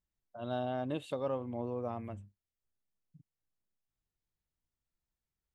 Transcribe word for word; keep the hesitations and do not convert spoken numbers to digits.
انا نفسي اجرب الموضوع ده عامه.